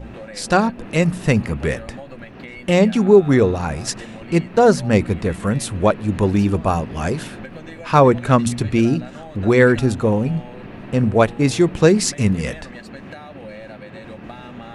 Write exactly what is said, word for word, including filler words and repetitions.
Stop and think a bit. And you will realize it does make a difference what you believe about life, how it comes to be, where it is going, and what is your place in it.